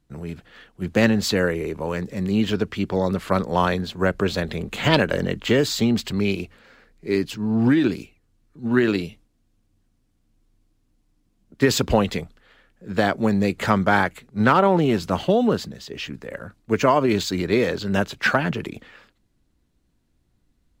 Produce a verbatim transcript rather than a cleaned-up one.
And we've we've been in Sarajevo, and, and these are the people on the front lines representing Canada. And it just seems to me it's really, really disappointing that when they come back, not only is the homelessness issue there, which obviously it is, and that's a tragedy,